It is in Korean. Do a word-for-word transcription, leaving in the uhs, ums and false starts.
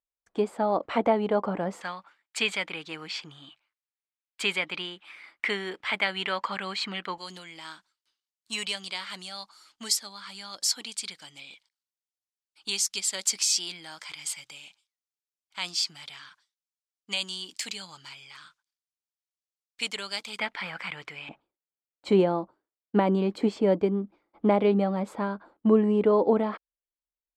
께서 바다 위로 걸어서 제자들에게 오시니 제자들이 그 바다 위로 걸어오심을 보고 놀라 유령이라 하며 무서워하여 소리 지르거늘 예수께서 즉시 일러 가라사대 안심하라 내니 두려워 말라. 베드로가 대답하여 가로되 주여 만일 주시어든 나를 명하사 물 위로 오라